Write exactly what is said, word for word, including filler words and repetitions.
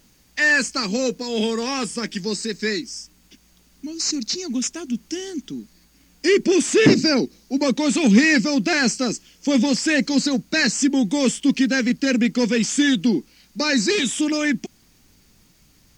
Esta roupa horrorosa que você fez. Mas o senhor tinha gostado tanto. Impossível! Uma coisa horrível destas! Foi você com seu péssimo gosto que deve ter me convencido! Mas isso não importa!